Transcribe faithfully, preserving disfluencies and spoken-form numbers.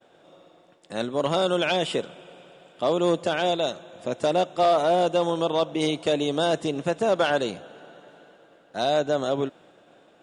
البرهان العاشر قوله تعالى: فتلقى آدم من ربه كلمات فتاب عليه. آدم أبو